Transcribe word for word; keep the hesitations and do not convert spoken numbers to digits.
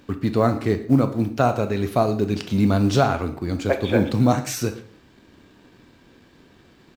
colpito anche una puntata delle falde del Kilimangiaro, in cui a un certo eh, punto certo. Max